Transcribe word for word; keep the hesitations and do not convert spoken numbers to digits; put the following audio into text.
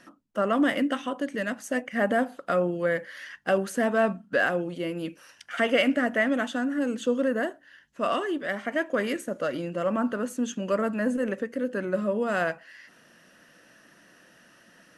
طالما انت حاطط لنفسك هدف او او سبب او يعني حاجة انت هتعمل عشانها الشغل ده، فاه يبقى حاجة كويسة. طيب يعني طالما انت بس مش مجرد نازل لفكرة اللي هو